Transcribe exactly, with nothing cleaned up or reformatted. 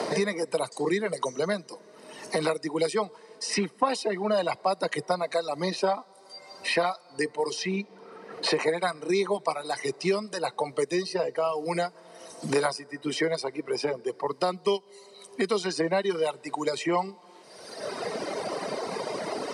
tiene que transcurrir en el complemento, en la articulación. Si falla alguna de las patas que están acá en la mesa, ya de por sí se generan riesgos para la gestión de las competencias de cada una de las instituciones aquí presentes. Por tanto, estos escenarios de articulación